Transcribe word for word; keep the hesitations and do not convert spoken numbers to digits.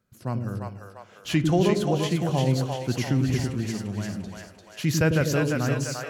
from her. From her. She told us what she calls the true histories of the land. She said that those nights